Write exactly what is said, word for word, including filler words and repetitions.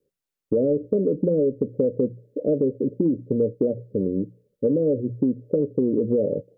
While some admired the prophet's others accused him of blasphemy, and now he seeks sanctuary of wrath.